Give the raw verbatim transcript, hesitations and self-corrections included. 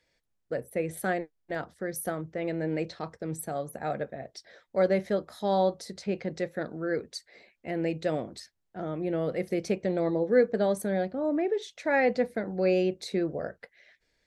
let's say, sign up for something and then they talk themselves out of it, or they feel called to take a different route and they don't. Um, you know, if they take the normal route, but also they're like, oh, maybe I should try a different way to work.